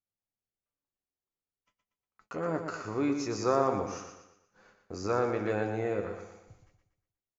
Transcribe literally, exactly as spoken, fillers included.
как выйти замуж за миллионера